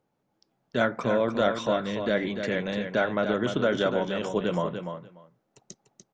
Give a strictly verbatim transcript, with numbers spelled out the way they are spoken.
در کار، در خانه، در اینترنت، در مدارس و در جوامع خودمان